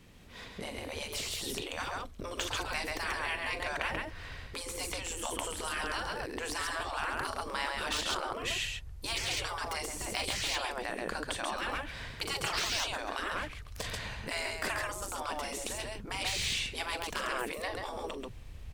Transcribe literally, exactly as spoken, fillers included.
yetiştiriliyor. Mutfak defterlerine göre bin sekiz yüz otuzlarda düzenli olarak alınmaya başlanmış. Yeşil domatesli ekşi yemeklere katıyorlar. Bir de turşu yapıyorlar. Kırmızı domatesli beş yemek tarifini on